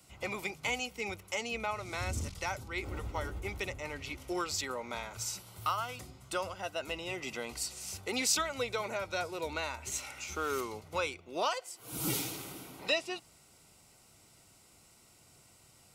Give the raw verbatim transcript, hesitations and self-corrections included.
And moving anything with any amount of mass at that rate would require infinite energy or zero mass. I don't have that many energy drinks. And you certainly don't have that little mass. True. Wait, what? This is